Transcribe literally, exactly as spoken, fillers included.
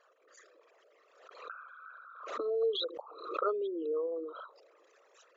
музыку про миньонов.